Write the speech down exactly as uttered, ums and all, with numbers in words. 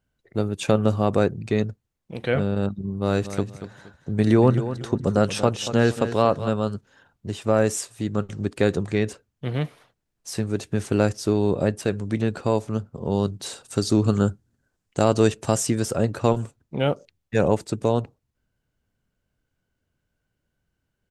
Dann wird schon noch arbeiten gehen. Okay. Ähm, weil ich glaube, eine Million tut man dann schon schnell verbraten, wenn man nicht weiß, wie man mit Geld umgeht. Mhm. Deswegen würde ich mir vielleicht so ein, zwei Immobilien kaufen und versuchen, dadurch passives Einkommen Ja. hier aufzubauen.